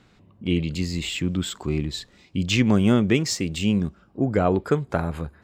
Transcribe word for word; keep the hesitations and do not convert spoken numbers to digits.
Ele desistiu dos coelhos, e de manhã bem cedinho o galo cantava,